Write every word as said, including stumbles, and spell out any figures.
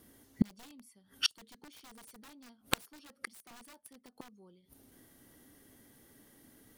Надеемся, что текущее заседание послужит кристаллизации такой воли.